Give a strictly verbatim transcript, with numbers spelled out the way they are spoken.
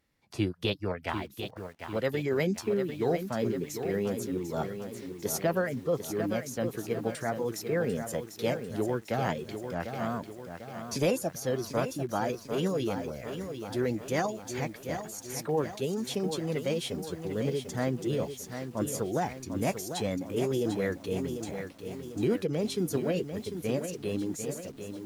to get your guide. Get your guide. Whatever you're into, Whatever you'll you're find into, an experience you love. Discover and book your next unforgettable travel experience at get your guide dot com. Today's episode is brought to you by Alienware. During Dell Tech Fest, score game-changing innovations with limited-time deals on select next-gen Alienware gaming tech. New dimensions await with advanced gaming systems.